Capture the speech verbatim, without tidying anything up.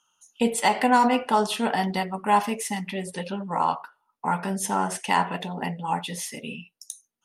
Its economic, cultural, and demographic center is Little Rock, Arkansas's capital and largest city.